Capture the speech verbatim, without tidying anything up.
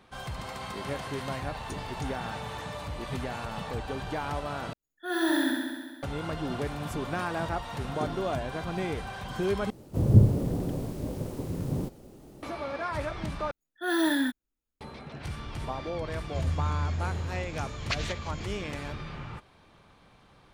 แค่คืนไปครับวิทยาวิทยาเปิดยาวๆมาตอนนี้มาอยู่เป็นศูนย์หน้าแล้วครับถึงบอลด้วยแจ็คคอนนี่คืนมาที่เสมอได้ครับหนึ่งต่อบาโบเรียมงมาตั้งให้กับไอแจ็คคอนนี่ครับ